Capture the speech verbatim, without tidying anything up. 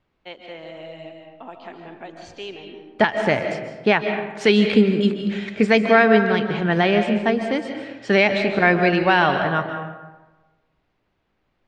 At the, oh, I can't remember, it's the stamen. That's it. Yeah. So you can, because they grow in like the Himalayas and places, so they actually grow really well. And our